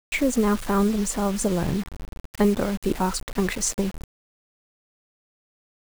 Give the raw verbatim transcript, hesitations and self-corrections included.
The now found themselves alone, and Dorothy asked anxiously,